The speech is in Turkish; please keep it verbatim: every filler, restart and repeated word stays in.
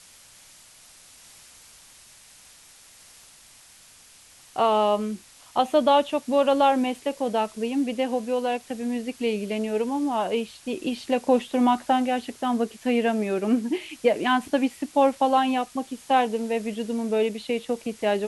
Am, aslında daha çok bu aralar meslek odaklıyım. Bir de hobi olarak tabii müzikle ilgileniyorum ama işte işle koşturmaktan gerçekten vakit ayıramıyorum. Ya, yani aslında bir spor falan yapmak isterdim ve vücudumun böyle bir şeye çok ihtiyacı